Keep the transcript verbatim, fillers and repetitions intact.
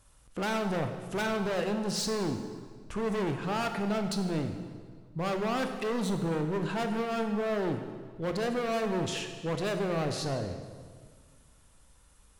Flounder, flounder in the sea, prithee hearken unto me. My wife Ilsebil will have her own way, whatever I wish, whatever I say.